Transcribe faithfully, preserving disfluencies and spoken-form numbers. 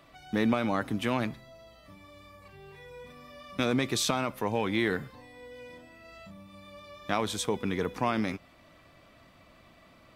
Made my mark and joined. You know, they make you sign up for a whole year. I was just hoping to get a priming.